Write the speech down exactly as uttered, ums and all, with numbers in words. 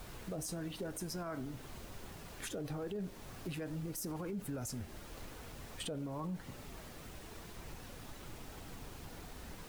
Was soll ich dazu sagen? Stand heute, ich werde mich nächste Woche impfen lassen. Stand morgen,